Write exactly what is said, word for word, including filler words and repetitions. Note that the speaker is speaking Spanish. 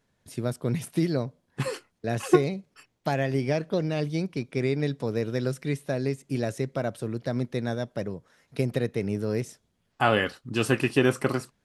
si vas con estilo. La C, para ligar con alguien que cree en el poder de los cristales. Y la C, para absolutamente nada, pero qué entretenido es. A ver, yo sé que quieres que responda.